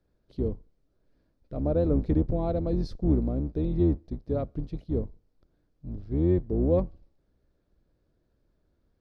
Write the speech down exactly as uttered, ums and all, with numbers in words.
Aqui, ó. Tá amarelão. Queria ir pra uma área mais escura, mas não tem jeito. Tem que ter a print aqui, ó. Vamos ver. Boa.